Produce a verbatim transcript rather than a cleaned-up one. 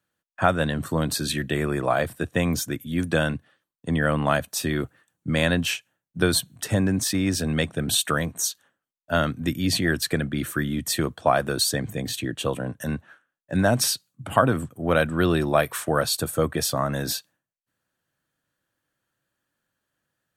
how that influences your daily life, the things that you've done in your own life to manage those tendencies and make them strengths, um, the easier it's going to be for you to apply those same things to your children. And and that's part of what I'd really like for us to focus on is